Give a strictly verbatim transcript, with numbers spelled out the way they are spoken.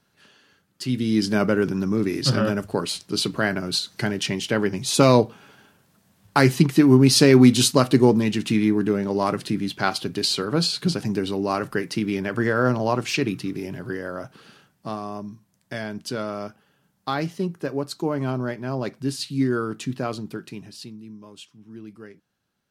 T V is now better than the movies. Uh-huh. And then, of course, The Sopranos kind of changed everything. So I think that when we say we just left a golden age of T V, we're doing a lot of T V's past a disservice, because I think there's a lot of great T V in every era and a lot of shitty T V in every era. Um, and uh, I think that what's going on right now, like this year, two thousand thirteen, has seen the most really great